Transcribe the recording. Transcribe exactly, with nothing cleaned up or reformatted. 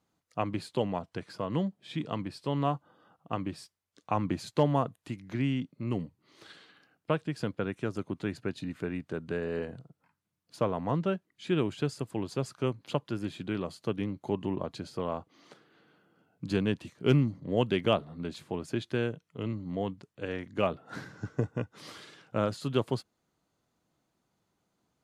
Ambistoma texanum și Ambistoma, ambist, Ambistoma tigrinum. Practic se împerechează cu trei specii diferite de salamandre și reușesc să folosească șaptezeci și doi la sută din codul acestora genetic, în mod egal. Deci folosește în mod egal. Studiul a fost